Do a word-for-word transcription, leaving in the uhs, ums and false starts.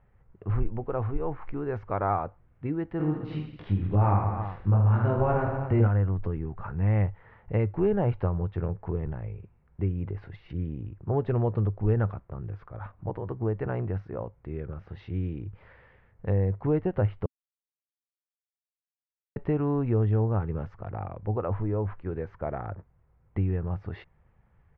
僕ら不要不急ですからって言えてる時期は、まあ、まだ笑ってられるというかね、えー、食えない人はもちろん食えないでいいですし、もちろんもともと食えなかったんですから、もともと食えてないんですよって言えますし、えー、食えてた人、食えてる余剰がありますから、僕ら不要不急ですからって言えますし、